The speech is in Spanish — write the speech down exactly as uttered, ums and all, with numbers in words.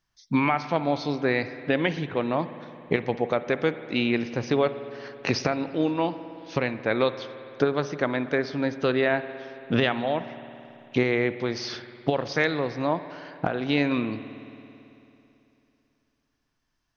más famosos de, de México, ¿no? El Popocatépetl y el Iztaccíhuatl, que están uno frente al otro. Entonces, básicamente es una historia de amor que, pues, por celos, ¿no? Alguien